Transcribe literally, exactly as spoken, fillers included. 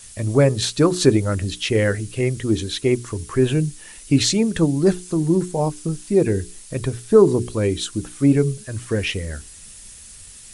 And when, still sitting on his chair, he came to his escape from prison, he seemed to lift the roof off the theater and to fill the place with freedom and fresh air.